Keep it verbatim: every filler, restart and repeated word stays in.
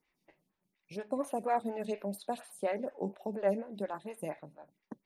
Je pense avoir une réponse partielle au problème de la réserve.